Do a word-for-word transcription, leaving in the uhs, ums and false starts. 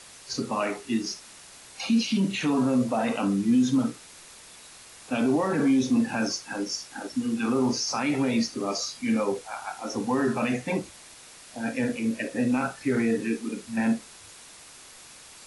it's about is teaching children by amusement. Now, the word amusement has, has, has moved a little sideways to us, you know, uh, as a word, but I think uh, in, in, in that period it would have meant